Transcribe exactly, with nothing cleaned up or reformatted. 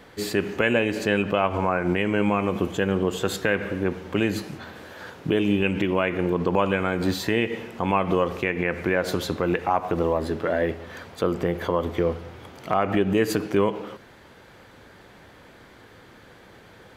इससे पहले इस चैनल पर आप हमारे नए मेहमान हो तो चैनल को सब्सक्राइब करके प्लीज़ बेल की घंटी को आइकन को दबा लेना, जिससे हमारे द्वारा किया गया प्रयास सबसे पहले आपके दरवाजे पर आए। चलते हैं खबर की ओर। आप ये देख सकते हो